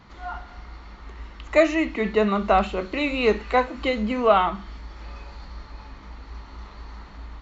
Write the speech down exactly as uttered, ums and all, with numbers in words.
Скажи, тетя Наташа, привет, как у тебя дела?